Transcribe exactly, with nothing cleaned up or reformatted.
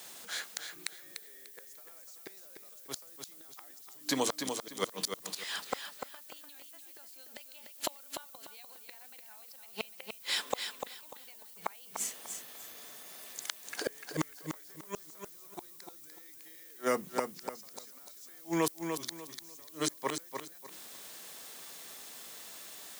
Últimos, últimos, últimos, últimos. Patiño, esta situación de qué forma podría golpear a mercados emergentes, como el de nuestro país. Unos, unos, unos, unos, por eso, por eso, por